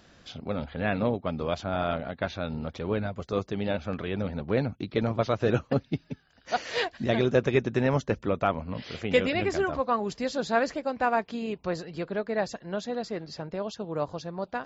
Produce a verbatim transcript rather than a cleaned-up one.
Bueno, en general, ¿no? Cuando vas a, a casa en Nochebuena, pues todos te miran sonriendo y dicen, bueno, ¿y qué nos vas a hacer hoy? Ya que el trato que te tenemos te explotamos, ¿no? Pero, en fin, que tiene que ser un poco angustioso. ¿Sabes qué contaba aquí? Pues yo creo que era, no sé si Santiago Seguro o José Mota,